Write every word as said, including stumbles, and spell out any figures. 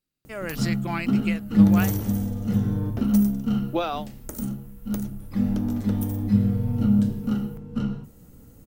Or is it going to get in the way? Well,